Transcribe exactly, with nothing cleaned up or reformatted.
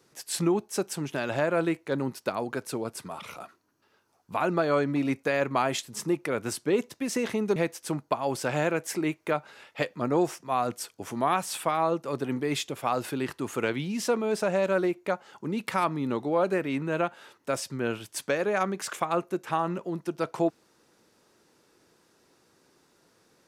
zu nutzen, um schnell herzuliegen und die Augen zuzumachen. Weil man ja im Militär meistens nicht gerade das Bett bei sich in der hat, zum Pause herzulegen, hat man oftmals auf dem Asphalt oder im besten Fall vielleicht auf einer Wiese herliegen. Und ich kann mich noch gut erinnern, dass mir die Bären gefaltet haben unter der Kopf.